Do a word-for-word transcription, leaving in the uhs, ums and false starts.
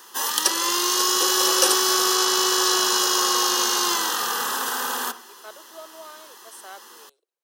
Nipa dodoɔ no ara mpɛ saa bere yi.